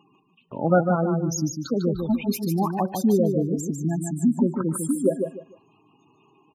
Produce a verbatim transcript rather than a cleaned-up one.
On va parler de ce très étrange justement à pied et à vélo, c'est une incision précise.